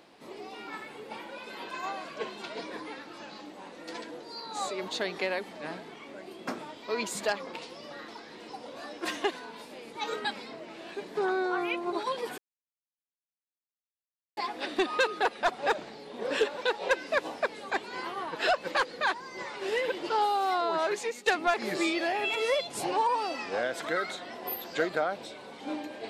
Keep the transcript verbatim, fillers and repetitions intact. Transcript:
See him try and get out now. Oh, he's stuck. Oh. Oh, how's your stomach feeling? It's small. Yeah, it's good. Enjoy that.